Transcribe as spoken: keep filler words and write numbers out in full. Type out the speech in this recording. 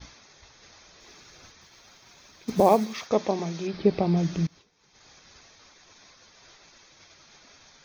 бабушка помогите помогите